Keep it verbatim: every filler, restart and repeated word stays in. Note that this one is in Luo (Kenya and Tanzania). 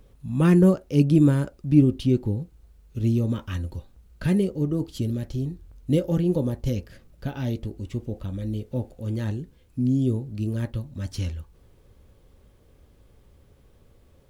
Mano e gima biro tieko riyo ma an-go. Kane odok chien matin, ne oringo matek ka ae to ochopo kama ne ok onyal ng'iyo gi ng'ato machielo.